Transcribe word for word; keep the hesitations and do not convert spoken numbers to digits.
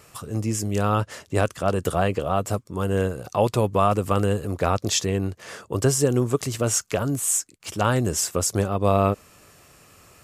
in diesem Jahr, die hat gerade drei Grad, habe meine Outdoor-Badewanne im Garten stehen und das ist ja nun wirklich was ganz Kleines, was mir aber